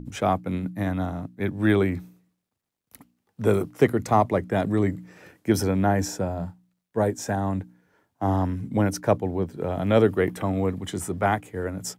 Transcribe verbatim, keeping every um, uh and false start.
shop, and, and uh, it really, the thicker top like that really gives it a nice uh, bright sound um, when it's coupled with uh, another great tone wood, which is the back here, and it's